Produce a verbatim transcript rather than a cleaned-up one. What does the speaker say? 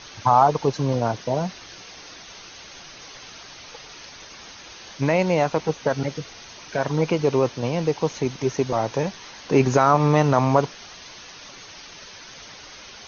Hard कुछ नहीं आता। नहीं नहीं, ऐसा कुछ करने की करने की जरूरत नहीं है। देखो सीधी सी बात है, तो एग्जाम में नंबर